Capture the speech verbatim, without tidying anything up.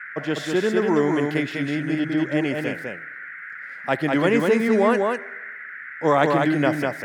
I'll just sit in the room in case you need me to do anything. I can do anything you want, or I can do nothing.